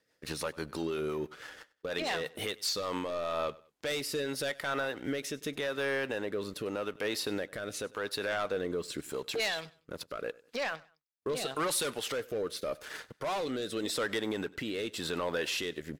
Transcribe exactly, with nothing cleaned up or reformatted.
which is like a glue, letting yeah. it hit some uh, basins that kind of mix it together. Then it goes into another basin that kind of separates it out. Then it goes through filters. Yeah. That's about it. Yeah. Real, yeah. real simple, straightforward stuff. The problem is when you start getting into pHs and all that shit, if you